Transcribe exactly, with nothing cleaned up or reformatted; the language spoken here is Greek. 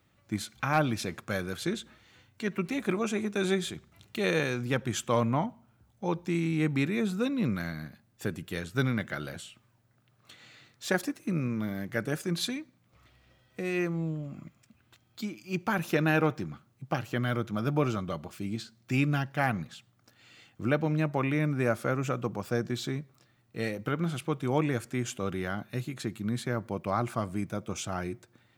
της άλλης εκπαίδευσης και του τι ακριβώς έχετε ζήσει. Και διαπιστώνω ότι οι εμπειρίες δεν είναι θετικές, δεν είναι καλές. Σε αυτή την κατεύθυνση ε, υπάρχει ένα ερώτημα. Υπάρχει ένα ερώτημα, δεν μπορείς να το αποφύγεις. Τι να κάνεις? Βλέπω μια πολύ ενδιαφέρουσα τοποθέτηση. Ε, πρέπει να σας πω ότι όλη αυτή η ιστορία έχει ξεκινήσει από το ΑΒ, το site,